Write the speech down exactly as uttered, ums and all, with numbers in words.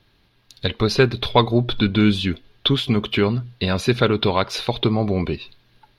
Elle possède trois groupes de deux yeux, tous nocturnes, et un céphalothorax fortement bombé.